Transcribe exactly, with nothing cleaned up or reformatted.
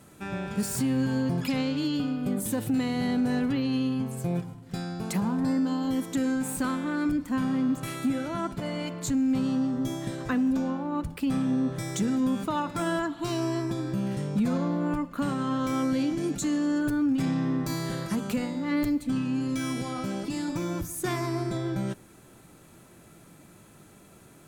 The suitcase of memories. Time after sometimes you picture me. I'm walking too far ahead. You're calling to me. I can't hear what you said.